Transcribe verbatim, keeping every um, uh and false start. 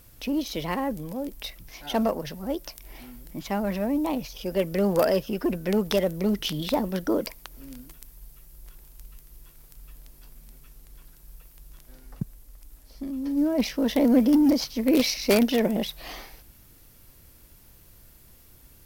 Cheese is hard and white. Oh. Some of it was white, mm-hmm. and some was very nice. If you get blue, if you could blue get a blue cheese, that was good. Mm-hmm. Mm, I suppose I would in this to be the same as the rest.